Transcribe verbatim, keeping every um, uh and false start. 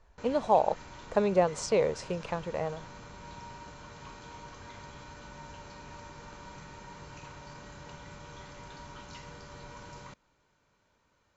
In the hall, coming down the stairs, he encountered Anna.